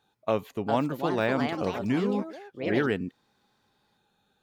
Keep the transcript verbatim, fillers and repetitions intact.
of the wonderful, of the wonderful land, land of New Rear End.